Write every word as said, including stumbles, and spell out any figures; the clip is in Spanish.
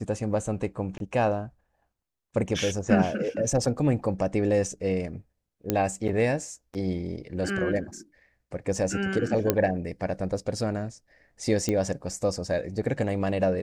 situación bastante complicada, porque pues, o sea, eh, o sea, son como incompatibles eh, las ideas y los Mm, problemas. Porque, o sea, si tú quieres algo ujú. grande para tantas personas, sí o sí va a ser costoso. O sea, yo creo que no hay manera de,